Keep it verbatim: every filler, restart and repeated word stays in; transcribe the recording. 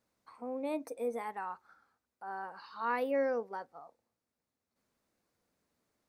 opponent is at a, a higher level.